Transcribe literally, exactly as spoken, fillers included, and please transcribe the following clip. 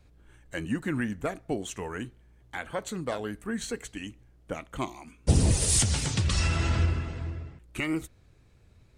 And you can read that full story at Hudson Valley three sixty dot com. Kenneth